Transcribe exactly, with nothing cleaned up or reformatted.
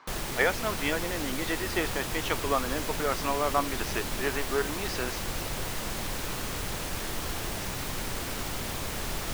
I E L T S sınavı dünya genelinde İngilizce dil seviyesini ölçmek için kullanılan en popüler sınavlardan birisi. It is a very